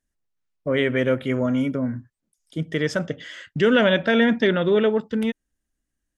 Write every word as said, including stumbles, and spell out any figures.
Oye, pero qué bonito, qué interesante. Yo lamentablemente no tuve la oportunidad.